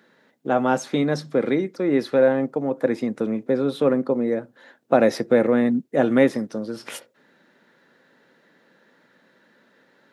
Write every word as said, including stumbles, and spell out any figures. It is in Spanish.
La más fina, su perrito, y eso eran como trescientos mil pesos solo en comida para ese perro en al mes. Entonces,